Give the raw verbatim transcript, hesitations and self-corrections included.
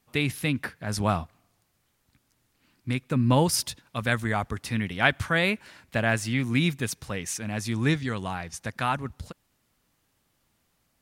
they think as well. Make the most of every opportunity. I pray that as you leave this place and as you live your lives, that God would pl-